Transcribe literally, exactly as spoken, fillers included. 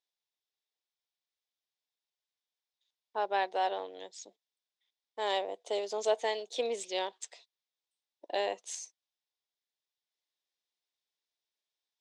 Haberdar olmuyorsun. Ha, evet, televizyon zaten kim izliyor artık? Evet.